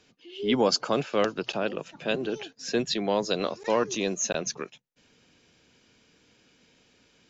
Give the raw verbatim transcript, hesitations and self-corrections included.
He was conferred the title of Pandit since he was an authority in Sanskrit.